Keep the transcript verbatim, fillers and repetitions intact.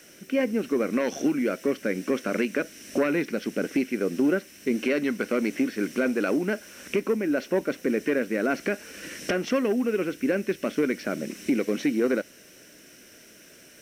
¿Qué años gobernó Julio Acosta en Costa Rica? ¿Cuál es la superficie de Honduras? ¿En qué año empezó a emitirse el Plan de la Una? ¿Qué comen las focas peleteras de Alaska? Tan solo uno de los aspirantes pasó el examen y lo consiguió de la...